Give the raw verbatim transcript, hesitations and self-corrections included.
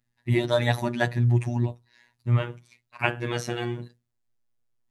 يقدر ياخد لك البطولة. تمام. حد مثلا